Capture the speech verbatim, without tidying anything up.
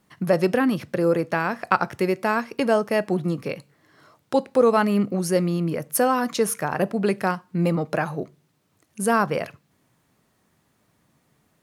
Ve vybraných prioritách a aktivitách i velké podniky. Podporovaným územím je celá Česká republika mimo Prahu. Závěr.